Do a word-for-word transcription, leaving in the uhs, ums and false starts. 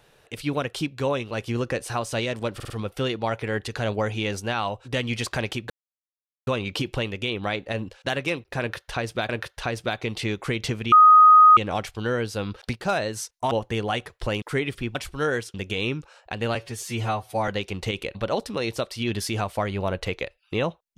If you want to keep going, like you look at how Syed went from affiliate marketer to kind of where he is now, then you just kind of keep going. You keep playing the game, right? And that again kind of ties back, kind of ties back into creativity and entrepreneurism, because both they like playing creative people, entrepreneurs in the game, and they like to see how far they can take it. But ultimately, it's up to you to see how far you want to take it. Neil?